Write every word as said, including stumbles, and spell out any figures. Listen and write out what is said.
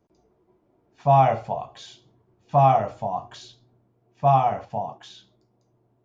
Firefox, Firefox, Firefox.